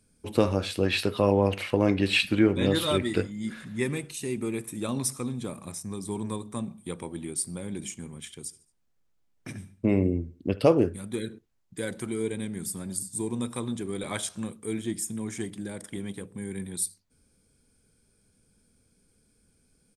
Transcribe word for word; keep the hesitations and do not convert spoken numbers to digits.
Yumurta haşla işte kahvaltı falan geçiştiriyorum ya Bence de abi sürekli. y- yemek şey böyle t- yalnız kalınca aslında zorundalıktan yapabiliyorsun. Ben öyle düşünüyorum açıkçası. Hmm. E tabii. Ya diğer, diğer türlü öğrenemiyorsun. Hani zorunda kalınca böyle aşkını öleceksin o şekilde artık yemek yapmayı öğreniyorsun.